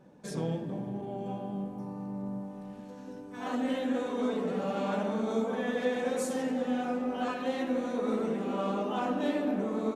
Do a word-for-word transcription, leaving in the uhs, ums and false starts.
son nom. Alléluia, louez le Seigneur, alléluia, alléluia.